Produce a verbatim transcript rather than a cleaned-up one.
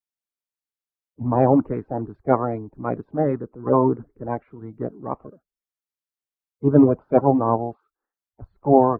In my own case, I'm discovering, to my dismay, that the road can actually get rougher. Even with several novels, a score